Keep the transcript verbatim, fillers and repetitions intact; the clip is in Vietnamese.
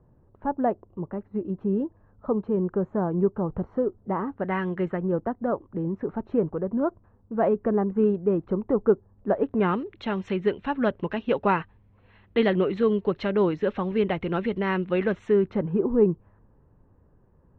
pháp lệnh một cách duy ý chí, không trên cơ sở nhu cầu thật sự đã và đang gây ra nhiều tác động đến sự phát triển của đất nước. Vậy cần làm gì để chống tiêu cực, lợi ích nhóm trong xây dựng pháp luật một cách hiệu quả? Đây là nội dung cuộc trao đổi giữa phóng viên Đài Tiếng nói Việt Nam với luật sư Trần Hữu Huỳnh.